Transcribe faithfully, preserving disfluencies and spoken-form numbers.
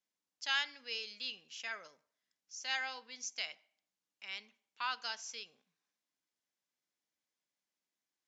Chan Wei Ling Cheryl, Sarah Winstedt, and Parga Singh.